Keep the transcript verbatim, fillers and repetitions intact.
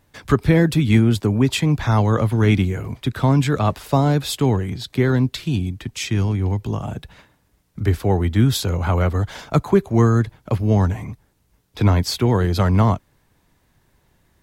prepared to use the witching power of radio to conjure up five stories guaranteed to chill your blood. Before we do so, however, a quick word of warning. Tonight's stories are not